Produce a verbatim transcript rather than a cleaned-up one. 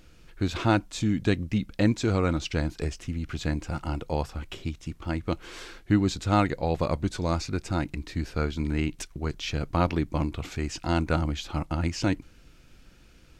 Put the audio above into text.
who's had to dig deep into her inner strength, is T V presenter and author Katie Piper, who was the target of a brutal acid attack in two thousand eight, which uh, badly burned her face and damaged her eyesight.